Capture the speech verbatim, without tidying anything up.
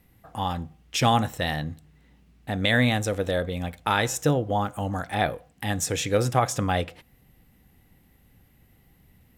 on Jonathan, and Marianne's over there being like, I still want Omar out. And so she goes and talks to Mike.